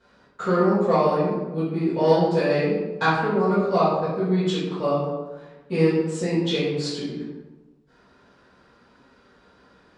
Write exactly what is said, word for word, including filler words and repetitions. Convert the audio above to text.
Colonel Crawley would be all day after one o'clock at the Regent Club in Saint James Street.